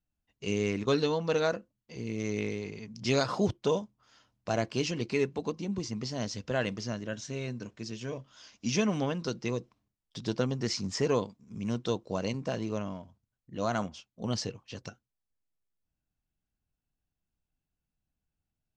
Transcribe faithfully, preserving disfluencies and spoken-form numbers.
Eh, el gol de Bombergar eh, llega justo para que a ellos les quede poco tiempo y se empiezan a desesperar, empiezan a tirar centros, qué sé yo. Y yo en un momento, te digo, estoy totalmente sincero, minuto cuarenta digo, no, lo ganamos, uno a cero, ya está.